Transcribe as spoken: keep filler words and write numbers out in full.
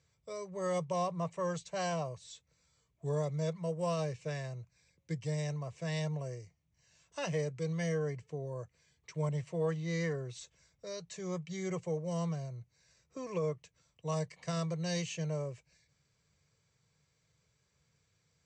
uh, where I bought my first house, where I met my wife and began my family. I had been married for twenty-four years uh, to a beautiful woman who looked like a combination of